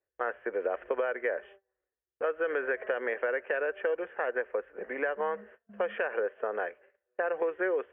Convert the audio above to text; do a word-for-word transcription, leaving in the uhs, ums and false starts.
مسیر رفت و برگشت. لازم ذکر محور کرد چهار روز هدف فاصله بیلقان تا شهرستانک در حوزه